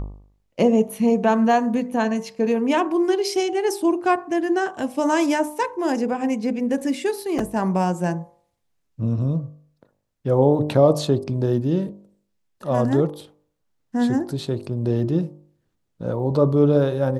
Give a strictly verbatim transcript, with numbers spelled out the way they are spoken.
Evet, heybemden bir tane çıkarıyorum. Ya bunları şeylere, soru kartlarına e, falan yazsak mı acaba? Hani cebinde taşıyorsun ya sen bazen. Hı hı. Ya o kağıt şeklindeydi. Hı hı. A dört Hı hı. çıktı şeklindeydi. E, o da böyle yani